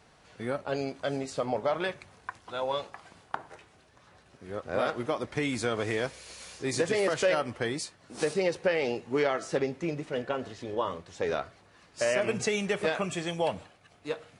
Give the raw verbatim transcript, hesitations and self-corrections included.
Yeah. And and need some more garlic. That one. Yeah. Right. Right. We've got the peas over here. These the are just fresh Spain, garden peas. The thing is, Spain, we are seventeen different countries in one, to say that. Um, seventeen different yeah. countries in one? Yeah.